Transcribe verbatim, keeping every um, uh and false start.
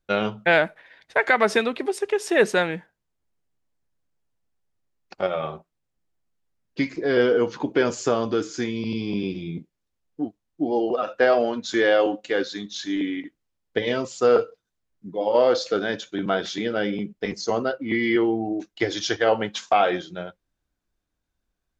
É, É. Você acaba sendo o que você quer ser, sabe? é. Que, que- é, eu fico pensando assim, o- o- até onde é o que a gente pensa, gosta, né? Tipo, imagina e intenciona, e o que a gente realmente faz, né?